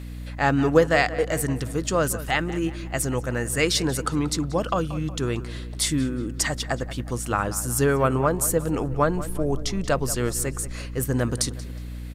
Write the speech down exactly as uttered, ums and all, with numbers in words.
Um, whether as an individual, as a family, as an organization, as a community, what are you doing to touch other people's lives? zero one one seven one four two zero zero six is the number to